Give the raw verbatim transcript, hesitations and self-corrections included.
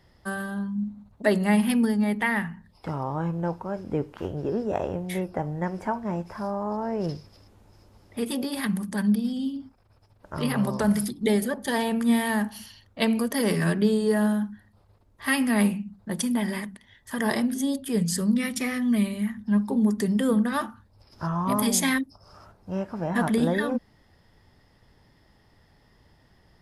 uh, bảy ngày hay mười ngày ta? Trời ơi, em đâu có điều kiện dữ vậy, em đi tầm năm sáu ngày thôi. Thế thì đi hẳn một tuần đi. Ờ, Đi hẳn một tuần thì chị đề xuất cho em nha. Em có thể ờ, đi ờ, hai ngày ở trên Đà Lạt. Sau đó em di chuyển xuống Nha Trang nè. Nó cùng một tuyến đường đó. Em thấy ờ, sao? nghe có vẻ Hợp hợp lý lý á. không?